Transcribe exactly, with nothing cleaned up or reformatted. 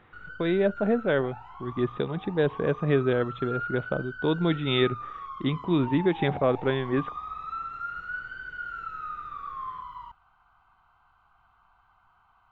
Foi essa reserva. Porque se eu não tivesse essa reserva, eu tivesse gastado todo o meu dinheiro, inclusive eu tinha falado pra mim mesmo.